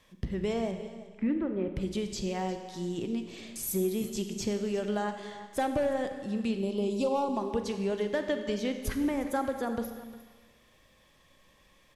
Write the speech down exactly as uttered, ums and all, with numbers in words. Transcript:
Pebe Gundone Peju Cheaki Seri Jigchegu Yorla Zamba Yimbi Nele Yawa Mangbo Jig Yore that the Deju Tame Zamba Zamba